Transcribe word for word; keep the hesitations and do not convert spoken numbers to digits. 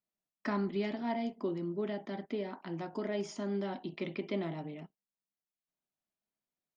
Kanbriar garaiko denbora tartea aldakorra izan da ikerketen arabera.